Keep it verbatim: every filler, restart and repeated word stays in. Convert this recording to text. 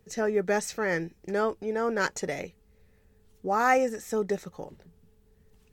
Tell your best friend, no, you know, not today. Why is it so difficult?